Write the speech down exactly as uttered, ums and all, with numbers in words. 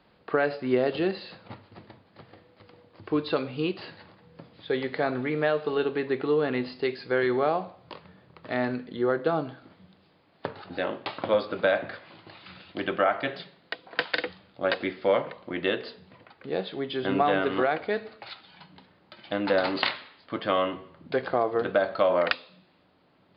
press the edges, put some heat so you can remelt a little bit the glue and it sticks very well, and you are done. Down, close the back with the bracket like before we did. Yes, we just and mount then, the bracket and then put on the cover, the back cover.